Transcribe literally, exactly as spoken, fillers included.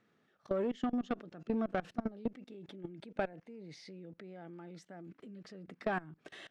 Χωρίς όμως από τα ποίηματα αυτά να λείπει και η κοινωνική παρατήρηση, η οποία μάλιστα είναι εξαιρετικά